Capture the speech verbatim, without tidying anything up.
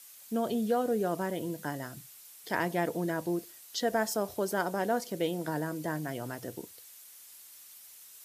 نوعی یار و یاور این قلم که اگر او نبود چه بسا خزعبلات که به این قلم در نیامده بود.